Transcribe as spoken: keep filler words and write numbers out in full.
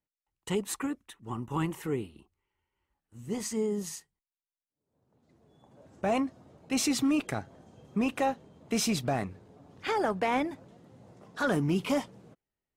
Tape script one point three. This is... Ben, this is Mika. Mika, this is Ben. Hello, Ben. Hello, Mika.